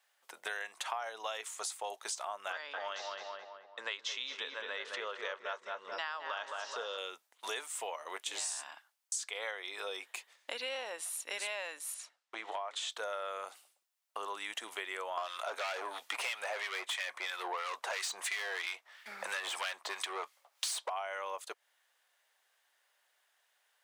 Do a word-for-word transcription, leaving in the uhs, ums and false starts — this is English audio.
their entire life was focused on that right. point, point, and they achieved it, and then they feel like they have nothing now left to live for, which yeah. is scary. Like it is, it is. We watched uh, a little YouTube video on a guy who became the heavyweight champion of the world, Tyson Fury, mm. and then just went into a spiral after